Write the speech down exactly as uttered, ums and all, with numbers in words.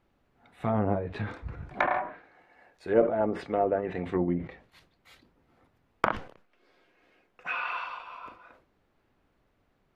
Fahrenheit. So yep, I haven't smelled anything for a week.